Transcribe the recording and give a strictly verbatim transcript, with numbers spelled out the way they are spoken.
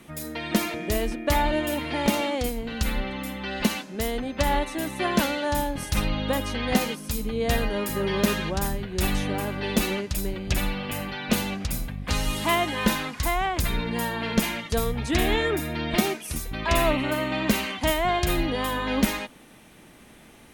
There's a battle ahead, many battles are lost. Bet you never see the end of the road while you're traveling with me. Hey now, hey now, don't dream it's over.